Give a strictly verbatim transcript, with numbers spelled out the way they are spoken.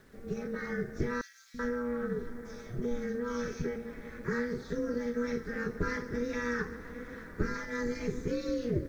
que marcharon de noche al sur de nuestra patria para decir